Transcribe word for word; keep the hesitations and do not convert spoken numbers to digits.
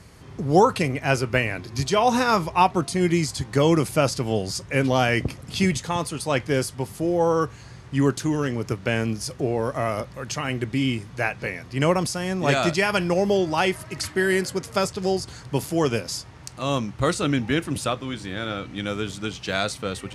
working as a band, did y'all have opportunities to go to festivals and like huge concerts like this before you were touring with the bands or uh, or trying to be that band? You know what I'm saying? Like, yeah. Did you have a normal life experience with festivals before this? Um, personally, I mean, being from South Louisiana, you know, there's there's Jazz Fest, which